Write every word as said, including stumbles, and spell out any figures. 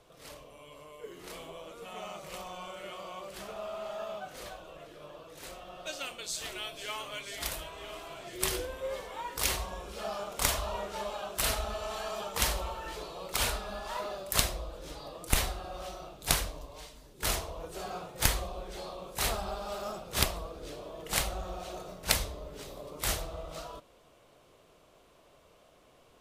بزن به سینت یا علی